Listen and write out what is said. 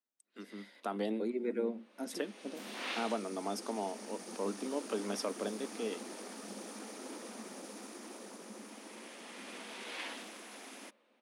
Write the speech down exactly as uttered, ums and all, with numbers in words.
Uh-huh. También... Oye, pero... Ah, ¿sí? ¿Sí? Ah, bueno, nomás como por último, pues me sorprende que...